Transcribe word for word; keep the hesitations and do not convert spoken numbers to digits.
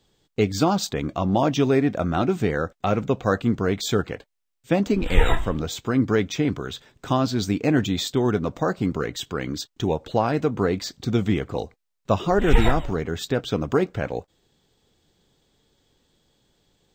Exhausting a modulated amount of air out of the parking brake circuit. Venting air from the spring brake chambers causes the energy stored in the parking brake springs to apply the brakes to the vehicle. The harder the operator steps on the brake pedal,